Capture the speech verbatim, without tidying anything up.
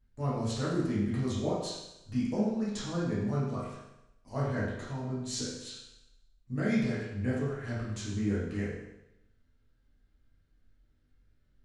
I lost everything because once, the only time in my life, I had common sense. May that never happen to me again.